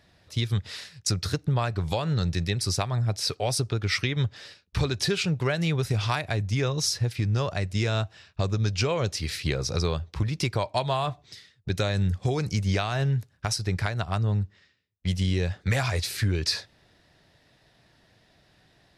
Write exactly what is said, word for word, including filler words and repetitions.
Tiefen zum dritten Mal gewonnen und in dem Zusammenhang hat Ausable geschrieben, Politician Granny with your high ideals, have you no idea how the majority feels? Also Politiker Oma mit deinen hohen Idealen, hast du denn keine Ahnung, wie die Mehrheit fühlt?